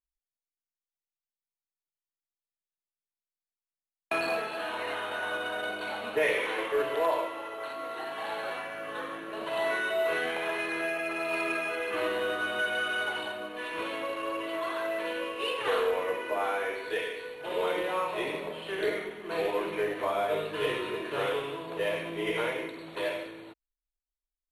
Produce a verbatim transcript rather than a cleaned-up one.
Day, first wall. Four, five, six. One, two, four, three, five, six. In front, step behind, step.